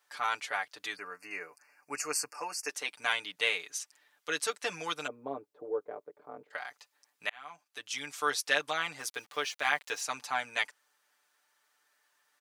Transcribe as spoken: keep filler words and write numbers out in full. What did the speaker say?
contract to do the review, which was supposed to take ninety days, but it took them more than a month to work out the contract. Now, the June first deadline has been pushed back to sometime next